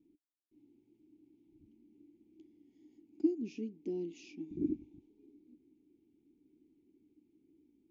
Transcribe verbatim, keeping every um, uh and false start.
Как жить дальше?